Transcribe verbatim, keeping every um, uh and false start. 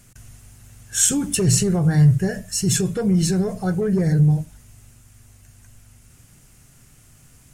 Successivamente si sottomisero a Guglielmo.